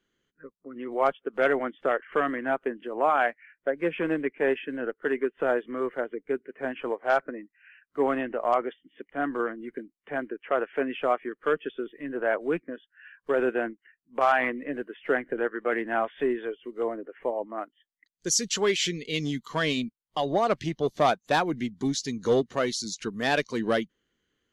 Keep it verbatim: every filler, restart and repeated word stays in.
when you watch the better ones start firming up in July, that gives you an indication that a pretty good-sized move has a good potential of happening going into August and September, and you can tend to try to finish off your purchases into that weakness rather than buying into the strength that everybody now sees as we go into the fall months. The situation in Ukraine, a lot of people thought that would be boosting gold prices dramatically right